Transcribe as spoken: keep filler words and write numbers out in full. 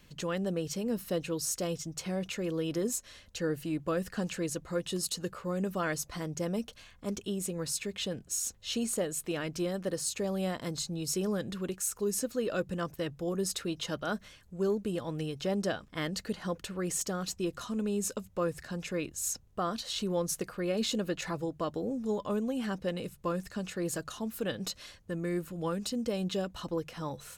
He joined the meeting of federal, state and territory leaders to review both countries' approaches to the coronavirus pandemic and easing restrictions. She says the idea that Australia and New Zealand would exclusively open up their borders to each other will be on the agenda and could help to restart the economies of both countries. But she wants the creation of a travel bubble will only happen if both countries are confident the move won't endanger public health.